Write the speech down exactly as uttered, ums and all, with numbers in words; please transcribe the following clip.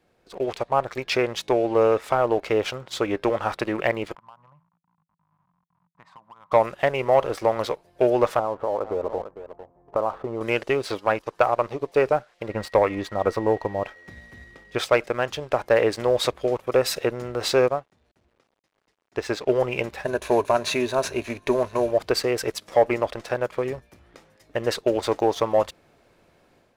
It's automatically changed all the file location, so you don't have to do any of it manually. This will work on any mod as long as all the files are available. The last thing you need to do is just write up the add-on hookup data, and you can start using that as a local mod. Just like to mention that there is no support for this in the server. This is only intended for advanced users. If you don't know what this is, it's probably not intended for you. And this also goes for mods